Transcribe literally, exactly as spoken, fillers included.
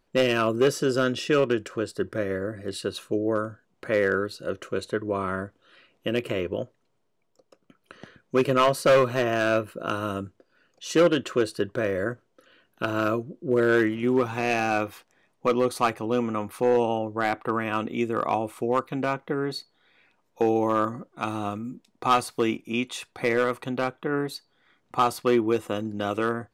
Now this is unshielded twisted pair. It's just four pairs of twisted wire in a cable. We can also have um, shielded twisted pair uh, where you will have what looks like aluminum foil wrapped around either all four conductors or um, possibly each pair of conductors, possibly with another